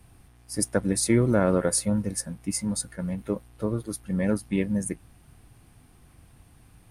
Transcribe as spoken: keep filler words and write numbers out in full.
Se estableció la adoración del Santísimo Sacramento todos los primeros viernes de